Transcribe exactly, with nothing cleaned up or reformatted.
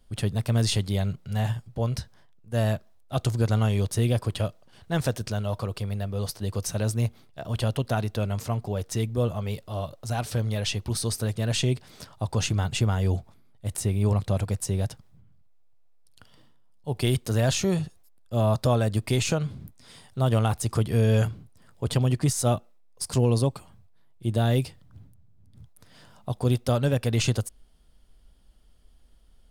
úgyhogy nekem ez is egy ilyen ne pont, de attól függetlenül nagyon jó cégek, hogyha nem feltétlenül akarok én mindenből osztalékot szerezni, hogyha a Total Return frankó egy cégből, ami az árfolyam nyereség plusz osztalék nyereség, akkor simán, simán jó egy cég, jónak tartok egy céget. Oké, okay, itt az első, a Tal Education. Nagyon látszik, hogy ö, hogyha mondjuk vissza scrollozok idáig, akkor itt a növekedését a